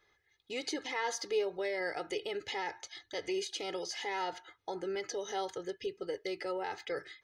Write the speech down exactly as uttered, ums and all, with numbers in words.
YouTube has to be aware of the impact that these channels have on the mental health of the people that they go after